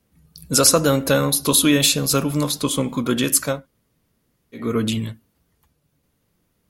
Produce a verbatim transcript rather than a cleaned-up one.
Zasadę tę stosuje się zarówno w stosunku do dziecka, jak i jego rodziny